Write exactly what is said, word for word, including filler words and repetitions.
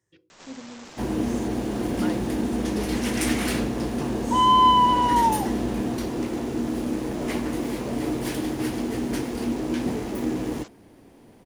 Todo mundo feliz. Vai.